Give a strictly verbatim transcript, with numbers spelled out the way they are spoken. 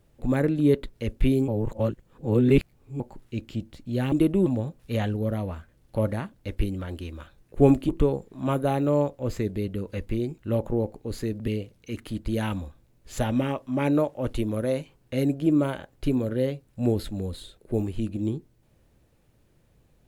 kumar liet e piny ole e kit yamde dumo e alworawa koda e piny mangima. Kuom kito madhano osebedo e piny, lokruok osebe e kit yamo. Sama mano otimore, en gima timore mos mos kuom higni